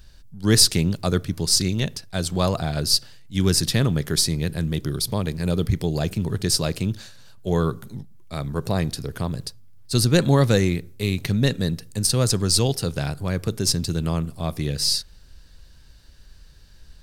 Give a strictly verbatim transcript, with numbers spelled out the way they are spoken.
risking other people seeing it, as well as you as a channel maker seeing it and maybe responding, and other people liking or disliking or um, replying to their comment. So it's a bit more of a, a commitment. And so as a result of that, why I put this into the non-obvious